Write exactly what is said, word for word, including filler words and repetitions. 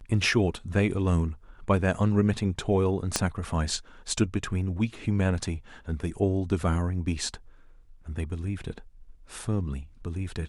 In short, they alone, by their unremitting toil and sacrifice, stood between weak humanity and the all-devouring beast. And they believed it, firmly believed it.